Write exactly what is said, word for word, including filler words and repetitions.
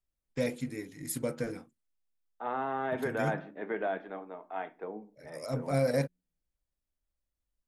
deck dele, esse batalhão, Ah, é entendeu? verdade, é verdade. Não, não. Ah, então, é, A- então. a- é